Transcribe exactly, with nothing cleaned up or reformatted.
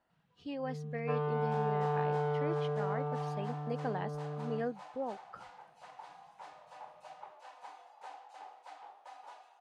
He was buried in the nearby churchyard of Saint Nicholas, Millbrook.